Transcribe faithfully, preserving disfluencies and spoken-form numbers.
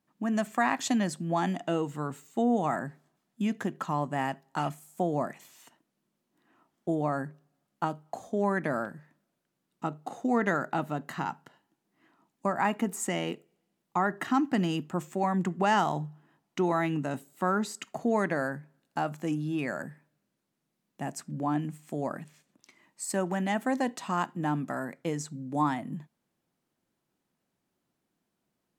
When the fraction is one over four, you could call that a fourth, or a quarter, a quarter of a cup. Or I could say, our company performed well during the first quarter of the year. That's one fourth. So whenever the top number is one,